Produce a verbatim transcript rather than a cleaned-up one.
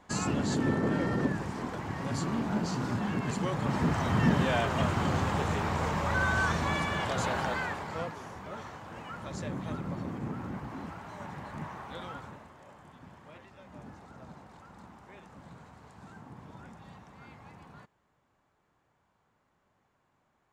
It's welcome. Yeah. That's it. That's it.